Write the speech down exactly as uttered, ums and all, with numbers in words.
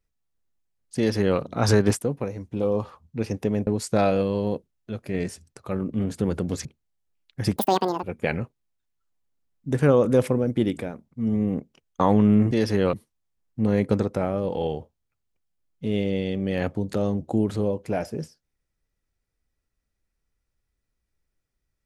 Sí, deseo hacer esto. Por ejemplo, recientemente me ha gustado lo que es tocar un un instrumento musical, así que Estoy aprendiendo. el piano, de, fero- de forma empírica. Mm, aún sí deseo, no he contratado o eh, me he apuntado a un curso o clases.